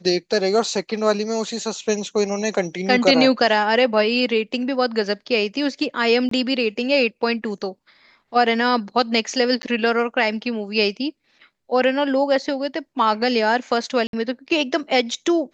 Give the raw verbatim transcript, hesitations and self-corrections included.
देखता रहेगा। और सेकंड वाली में उसी सस्पेंस को इन्होंने कंटिन्यू करा है। कंटिन्यू करा, अरे भाई रेटिंग भी बहुत गजब की आई थी उसकी। आईएमडीबी रेटिंग है एट पॉइंट टू तो। और है ना बहुत नेक्स्ट लेवल थ्रिलर और क्राइम की मूवी आई थी। और है ना लोग ऐसे हो गए थे पागल यार फर्स्ट वाली में तो, क्योंकि एकदम एज टू